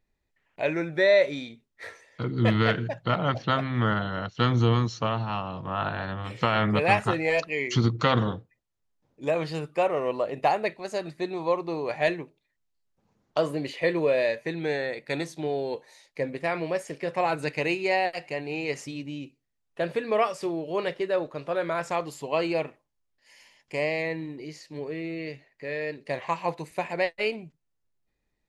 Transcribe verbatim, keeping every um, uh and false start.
قال له الباقي. الباقي. لا، أفلام أفلام زمان الصراحة، ما يعني فعلا ده كان كان احسن حق. يا مش اخي. هتتكرر. لا مش هتتكرر والله. انت عندك مثلا فيلم برضو حلو، قصدي مش حلو، فيلم كان اسمه، كان بتاع ممثل كده طلعت زكريا، كان ايه يا سيدي، كان فيلم رقص وغنى كده، وكان طالع معاه سعد الصغير. كان اسمه ايه، كان كان حاحة وتفاحة باين.